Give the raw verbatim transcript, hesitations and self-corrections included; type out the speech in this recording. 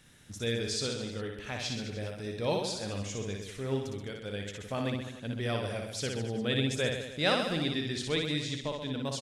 They're certainly very passionate about their dogs, and I'm sure they're thrilled to get that extra funding and to be able to have several more meetings there. The other thing you did this week is you popped into Muswellbrook